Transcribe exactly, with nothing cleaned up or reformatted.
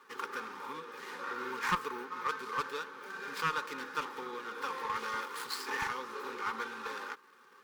حقيقة مهم، ونحضروا نعدوا العدة إن شاء الله كي ننطلقوا ننطلقوا على فص الصحة ويكون العمل